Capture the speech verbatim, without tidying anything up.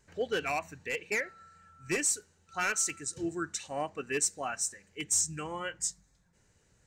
pulled it off a bit here. This plastic is over top of this plastic. It's not